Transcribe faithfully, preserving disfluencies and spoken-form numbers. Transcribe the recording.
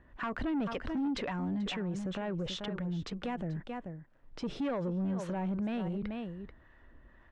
How could I make it plain to Alan and Teresa that I wished to bring them together, to heal the wounds that I had made?